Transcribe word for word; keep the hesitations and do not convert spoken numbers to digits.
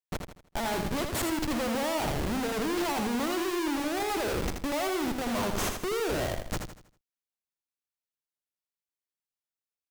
uh, gets into the way. You know, we have living water flowing from our spirit.